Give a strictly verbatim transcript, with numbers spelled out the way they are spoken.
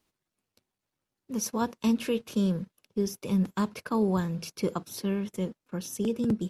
The SWAT entry team used an optical wand to observe the proceeding behind